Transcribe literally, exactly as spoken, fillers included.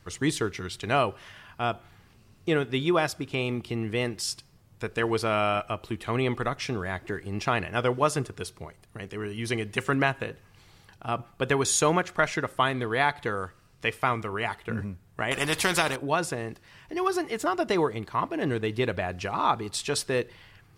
researchers to know. Uh, you know, the U S became convinced that there was a, a plutonium production reactor in China. Now, there wasn't at this point, right? They were using a different method. Uh, but there was so much pressure to find the reactor, they found the reactor, mm-hmm. right? And it turns out it wasn't. And it wasn't. It's not that they were incompetent or they did a bad job. It's just that